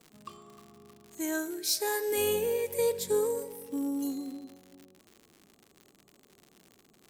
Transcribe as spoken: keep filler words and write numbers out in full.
留下你的祝福，